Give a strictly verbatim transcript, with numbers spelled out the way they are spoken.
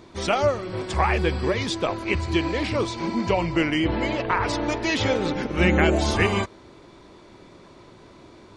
Sir, try the gray stuff. It's delicious. Don't believe me? Ask the dishes. They can see.